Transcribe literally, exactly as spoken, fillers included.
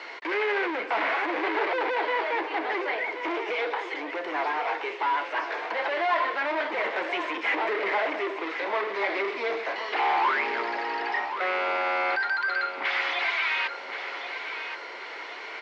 Siempre te narraba, ¿qué pasa? Después de la fiesta no volteas. Sí, sí. Ay, después se voltea, ¿qué fiesta?